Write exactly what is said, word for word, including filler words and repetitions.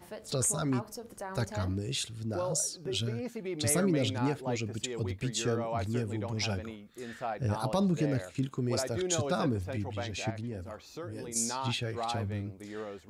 Czasami taka myśl w nas, że czasami nasz gniew może być odbiciem gniewu Bożego. A Pan Bóg jednak w kilku miejscach czytamy w Biblii, że się gniewa. Więc dzisiaj chciałbym